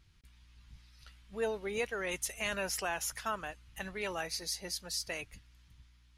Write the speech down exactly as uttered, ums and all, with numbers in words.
Will reiterates Anna's last comment and realizes his mistake.